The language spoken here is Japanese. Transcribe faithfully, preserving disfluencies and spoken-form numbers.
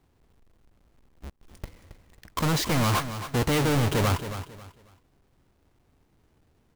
この試験は予定通りに行けば